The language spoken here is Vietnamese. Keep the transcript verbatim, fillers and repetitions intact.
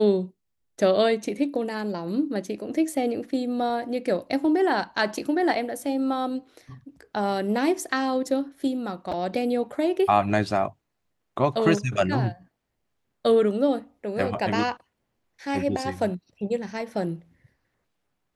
Ừ. Trời ơi, chị thích Conan lắm mà chị cũng thích xem những phim ờ, như kiểu em không biết là à chị không biết là em đã xem um, ờ, Knives Out chưa? Phim mà có Daniel Craig ấy. À, này sao? Có Chris Ừ, với Evans đúng không? cả ừ đúng rồi, đúng Em rồi, cả em ba hai em hay chưa ba xem. phần, hình như là hai phần.